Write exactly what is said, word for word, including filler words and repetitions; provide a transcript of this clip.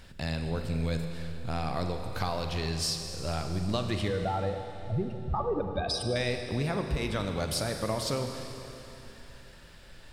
and working with uh, our local colleges. Uh, we'd love to hear about it. I think probably the best way, we have a page on the website, but also